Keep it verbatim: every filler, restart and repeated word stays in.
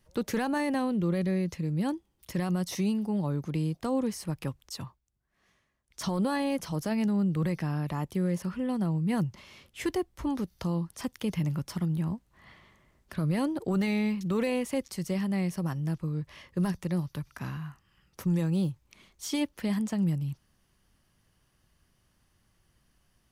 또 드라마에 나온 노래를 들으면 드라마 주인공 얼굴이 떠오를 수밖에 없죠. 전화에 저장해놓은 노래가 라디오에서 흘러나오면 휴대폰부터 찾게 되는 것처럼요. 그러면 오늘 노래 셋 주제 하나에서 만나볼 음악들은 어떨까? 분명히 씨에프의 한 장면이